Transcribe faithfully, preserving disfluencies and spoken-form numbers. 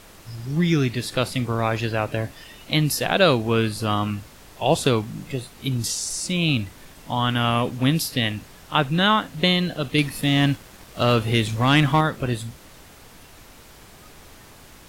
really disgusting barrages out there. And Sato was um, also just insane on uh, Winston. I've not been a big fan of his Reinhardt, but his